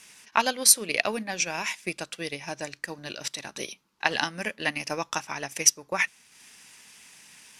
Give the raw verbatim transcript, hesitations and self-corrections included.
على الوصول أو النجاح في تطوير هذا الكون الافتراضي. الأمر لن يتوقف على فيسبوك وحده.